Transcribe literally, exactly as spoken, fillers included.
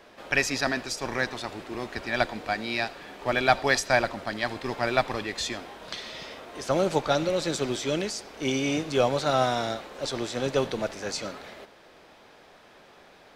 precisamente estos retos a futuro que tiene la compañía? ¿Cuál es la apuesta de la compañía a futuro? ¿Cuál es la proyección? Estamos enfocándonos en soluciones y llevamos a, a soluciones de automatización.